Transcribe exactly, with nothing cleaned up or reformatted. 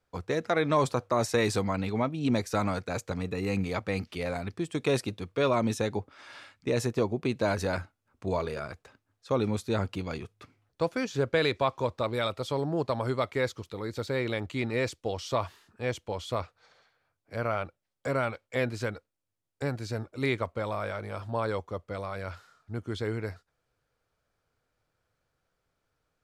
Ei tarvitse nousta taas seisomaan, niin kuin mä viimeksi sanoin tästä, miten jengi ja penkki elää, niin pystyy keskittyä pelaamiseen, kun tiesi, että joku pitää siellä puolia, että se oli musta ihan kiva juttu. Tuo fyysisen peli pakko ottaa vielä, tässä on ollut muutama hyvä keskustelu, itse asiassa eilenkin Espoossa, Espoossa erään, erään entisen, entisen liigapelaajan ja maajoukkuepelaajan, nykyisen yhden